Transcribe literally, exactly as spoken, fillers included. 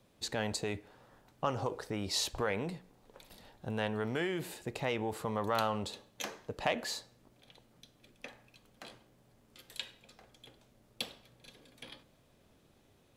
Just going to unhook the spring and then remove the cable from around the pegs.